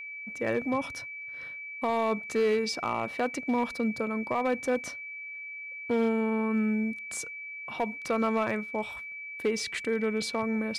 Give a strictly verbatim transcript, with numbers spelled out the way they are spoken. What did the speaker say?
T L gemacht, habe das auch fertig gemacht und da dann gearbeitet und habe dann aber einfach festgestellt oder sagen müssen,